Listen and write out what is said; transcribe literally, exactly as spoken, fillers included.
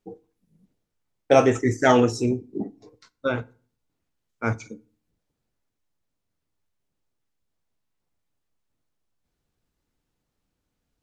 Pela descrição, assim. É. Ártica.